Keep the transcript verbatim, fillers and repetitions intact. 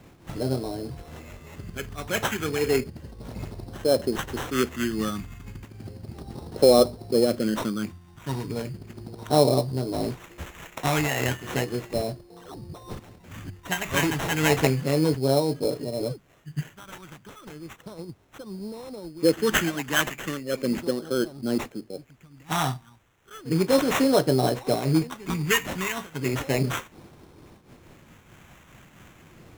Never mind. I, I'll bet you the way they fuck is to see if you um, pull out the weapon or something. Probably. Oh well, never mind. Oh yeah, you have to take this guy. Kind of considering him as well, but whatever. Yeah, fortunately, gadget-torn weapons don't hurt nice people. Ah. He doesn't seem like a nice guy. He, he rips me off for these things.